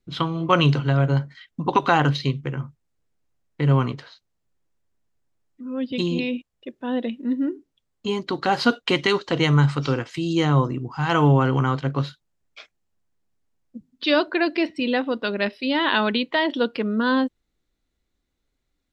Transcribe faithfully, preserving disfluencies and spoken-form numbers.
Son bonitos, la verdad. Un poco caros, sí, pero, pero bonitos. Oye, Y, qué, qué padre. Ujú. y en tu caso, ¿qué te gustaría más? ¿Fotografía o dibujar o alguna otra cosa? Yo creo que sí, la fotografía ahorita es lo que más